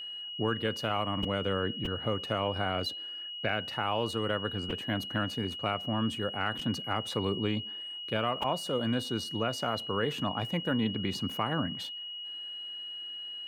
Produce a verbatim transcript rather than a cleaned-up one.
word gets out on whether your hotel has bad towels or whatever because of the transparency of these platforms, your actions absolutely get out. Also, and this is less aspirational, I think there need to be some firings.